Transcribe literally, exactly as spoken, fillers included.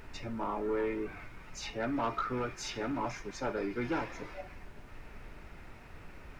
前麻为前麻科前麻属下的一个亚种。